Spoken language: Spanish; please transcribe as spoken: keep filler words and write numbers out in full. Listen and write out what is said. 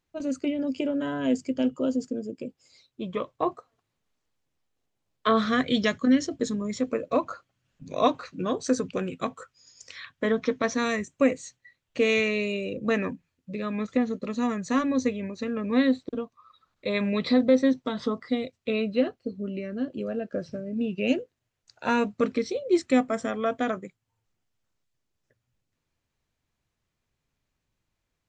pues es que yo no quiero nada, es que tal cosa, es que no sé qué. Y yo, ok, ajá, y ya con eso, pues uno dice, pues ok, ok, ¿no? Se supone ok. Pero ¿qué pasaba después? Que, bueno, digamos que nosotros avanzamos, seguimos en lo nuestro. Eh, muchas veces pasó que ella, que Juliana, iba a la casa de Miguel, ah, porque sí, que a pasar la tarde.